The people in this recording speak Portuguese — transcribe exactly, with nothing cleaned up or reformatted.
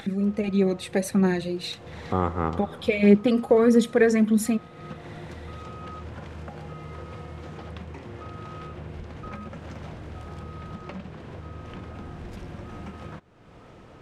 do interior dos personagens. Aham. Porque tem coisas, por exemplo, sem